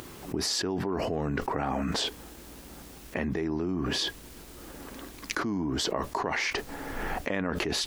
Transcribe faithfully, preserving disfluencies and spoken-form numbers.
with silver-horned crowns, and they lose. Coups are crushed. Anarchists